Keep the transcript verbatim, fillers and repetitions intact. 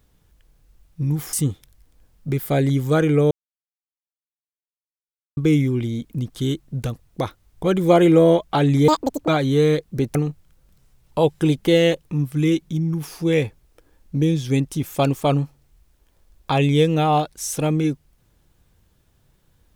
Nusi befali vari lo beyuli nike dankpa kodi vari lo alie ye betanu oklike mvle inufue menzwenti fanu fanu alienga srame